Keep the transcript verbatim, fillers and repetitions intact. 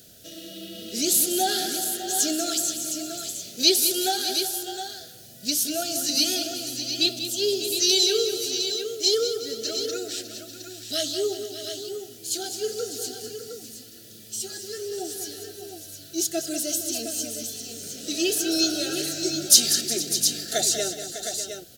Весна, синосит, весна, весна, весной звери и птицы, и люди любят друг дружку, поют, поют, все отвернулся, все отвернулся. И с какой застенчивости, весь у меня. Тихо ты, тихо, Касьян, Касьян.